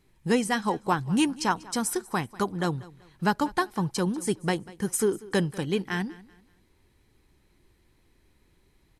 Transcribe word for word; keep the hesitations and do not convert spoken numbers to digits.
gây ra hậu quả nghiêm trọng cho sức khỏe cộng đồng và công tác phòng chống dịch bệnh thực sự cần phải lên án.